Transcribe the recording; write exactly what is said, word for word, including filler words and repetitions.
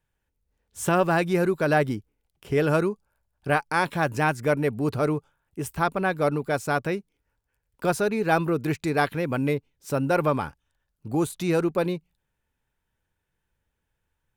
सहभागीहरूका लागि खेलहरू र आँखा जाँच गर्ने बुथहरू स्थापना गर्नुका साथै कसरी राम्रो दृष्टि राख्ने भन्ने सन्दर्भमा गोष्ठीहरू पनि